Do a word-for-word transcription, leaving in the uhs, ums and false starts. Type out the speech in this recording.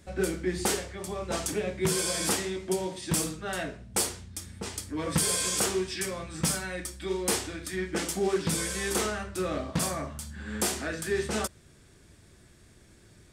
Да без всякого напряга возьми, Бог все знает. Во всяком случае он знает то, что тебе больше не надо. А, а здесь на...